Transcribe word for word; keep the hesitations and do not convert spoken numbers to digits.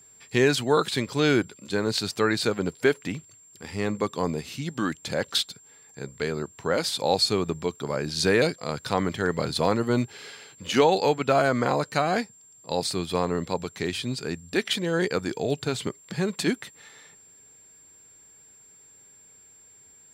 His works include Genesis thirty-seven to fifty, a handbook on the Hebrew text at Baylor Press, also the book of Isaiah, a commentary by Zondervan, Joel, Obadiah, Malachi, also Zondervan Publications, a dictionary of the Old Testament Pentateuch,